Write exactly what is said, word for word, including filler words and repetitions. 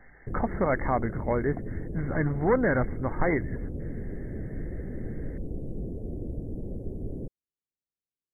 Kopfhörerkabel gerollt ist, ist es ein Wunder, dass es noch heil ist.